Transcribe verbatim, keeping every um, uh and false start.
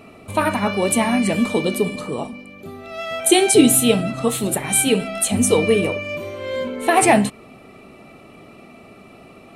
发达国家人口的总和，艰巨性和复杂性前所未有，发展